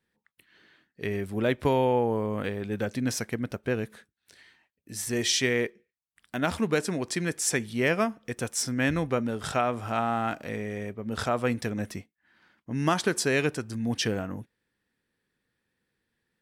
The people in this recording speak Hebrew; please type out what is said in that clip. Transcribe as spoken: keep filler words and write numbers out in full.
ואולי פה לדעתי נסכם את הפרק, זה שאנחנו בעצם רוצים לצייר את עצמנו במרחב, ה, במרחב האינטרנטי. ממש לצייר את הדמות שלנו.